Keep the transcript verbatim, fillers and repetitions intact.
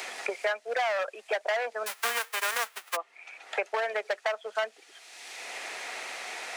que se han curado y que a través de un estudio serológico se pueden detectar sus anti